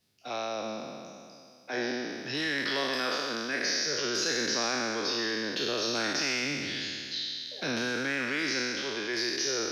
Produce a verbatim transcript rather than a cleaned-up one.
Uh, I hear it long enough for the next for the second time. I was here in two thousand nineteen, and the main reason for the visit. Uh,